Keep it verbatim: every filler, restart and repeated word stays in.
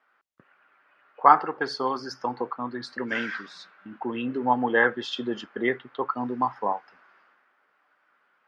Quatro pessoas estão tocando instrumentos, incluindo uma mulher vestida de preto tocando uma flauta.